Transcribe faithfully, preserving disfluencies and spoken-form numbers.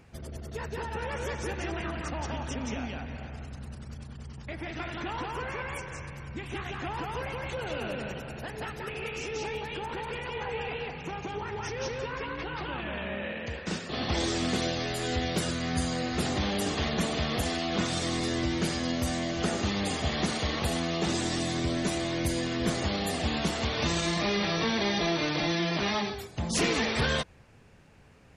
Listen to me when I'm talking to you. If you're gonna go for it, you gotta go for it good. And that means you ain't gonna get away from what you got in common.